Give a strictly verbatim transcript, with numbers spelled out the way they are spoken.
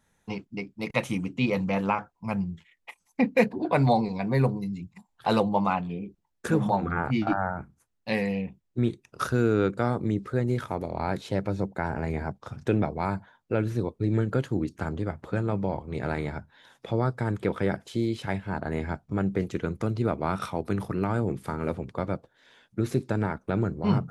negativity and bad luck มัน มันมองอย่างนั้นไม่ลงจริงๆอารมณ์ประมาณนี้คือผมมองที่เออมีคือก็มีเพื่อนที่เขาแบบว่าแชร์ประสบการณ์อะไรเงี้ยครับจนแบบว่าเรารู้สึกว่าเฮ้ยมันก็ถูกตามที่แบบเพื่อนเราบอกนี่อะไรเงี้ยครับเพราะว่าการเก็บขยะที่ชายหาดอะไรครับมันเป็นจุดเริ่มต้นที่แบบว่าเขาเป็นคนเล่าให้ผมฟังแล้วผมก็แบบรู้สึกตระหนักแล้วเหมือนว่า